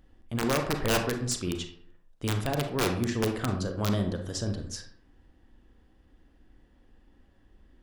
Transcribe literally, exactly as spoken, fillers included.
In a well-prepared written speech, the emphatic word usually comes at one end of the sentence.